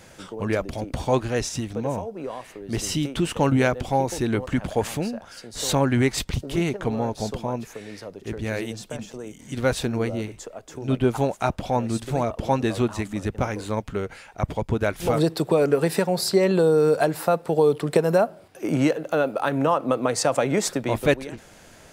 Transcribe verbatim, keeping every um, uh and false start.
On lui apprend progressivement. Mais si tout ce qu'on lui apprend, c'est le plus profond, sans lui expliquer comment comprendre, eh bien, il, il, il va se noyer. Nous devons apprendre, nous devons apprendre des autres églises. Et par exemple, à propos d'Alpha. Vous êtes quoi, le référentiel euh, Alpha pour euh, tout le Canada? En fait,